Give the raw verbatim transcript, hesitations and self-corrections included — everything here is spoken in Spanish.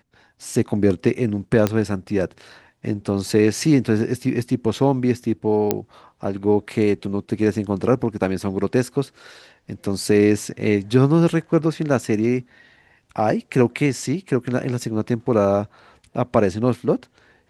se convierte en un pedazo de santidad. Entonces, sí, entonces es, ti- es tipo zombie, es tipo algo que tú no te quieres encontrar porque también son grotescos. Entonces, eh, yo no recuerdo si en la serie hay, creo que sí, creo que en la, en la segunda temporada aparecen los Flood.